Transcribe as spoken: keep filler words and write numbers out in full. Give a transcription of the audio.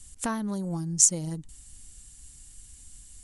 Finally one said,